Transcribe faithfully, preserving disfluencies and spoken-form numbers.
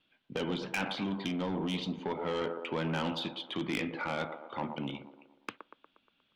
There was absolutely no reason for her to announce it to the entire company.